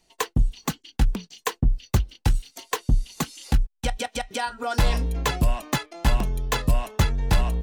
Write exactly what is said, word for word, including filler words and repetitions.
Yeah, yeah, yeah, yeah, running. Uh, uh, uh, uh.